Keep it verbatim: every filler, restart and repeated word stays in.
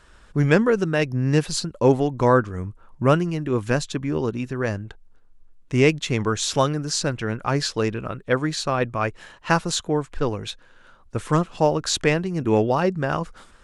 Remember the magnificent oval guardroom running into a vestibule at either end. The egg chamber slung in the center and isolated on every side by half a score of pillars, the front hall expanding into a wide mouth